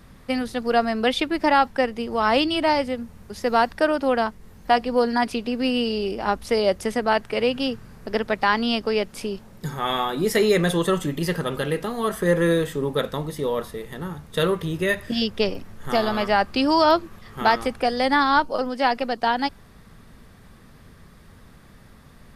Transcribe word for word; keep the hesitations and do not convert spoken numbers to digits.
दिन उसने पूरा मेंबरशिप ही खराब कर दी, वो आ ही नहीं रहा है जिम। उससे बात करो थोड़ा, ताकि बोलना चीटी भी आपसे अच्छे से बात करेगी अगर पटानी है कोई अच्छी। हाँ ये सही है, मैं सोच रहा हूँ चीटी से ख़त्म कर लेता हूँ और फिर शुरू करता हूँ किसी और से, है ना। चलो ठीक है। ठीक है, चलो मैं हाँ जाती हूँ अब। हाँ बातचीत कर लेना आप और मुझे आके बताना।